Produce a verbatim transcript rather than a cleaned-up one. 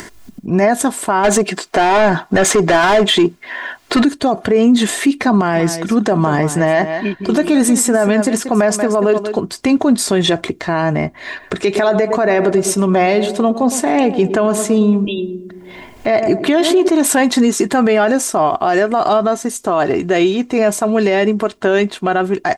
nessa fase que tu tá, nessa idade, tudo que tu aprende fica mais, mais gruda mais, mais, né? né? Todos aqueles ensinamentos, eles começam a ter valor, tu, tu tem condições de aplicar, né? Porque aquela decoreba do ensino médio, tu não consegue. Então, assim... É, o que eu achei interessante nisso, e também, olha só, olha a nossa história, e daí tem essa mulher importante, maravilhosa,